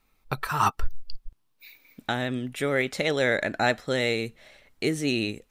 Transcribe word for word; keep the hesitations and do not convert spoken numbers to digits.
a cop. I'm Jory Taylor, and I play Izzy,